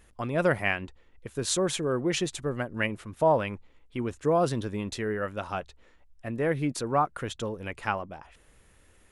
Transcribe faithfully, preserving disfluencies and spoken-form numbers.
On the other hand, if the sorcerer wishes to prevent rain from falling, he withdraws into the interior of the hut, and there heats a rock crystal in a calabash.